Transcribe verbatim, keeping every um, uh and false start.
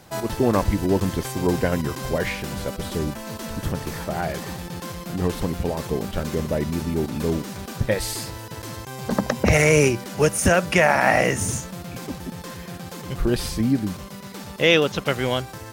What's going on, people? Welcome to Throw Down Your Questions, episode two twenty-five. I'm your host, Tony Polanco, and I'm joined by Emilio Lopez. Hey, what's up, guys? Chris Seeley. Hey, what's up, everyone?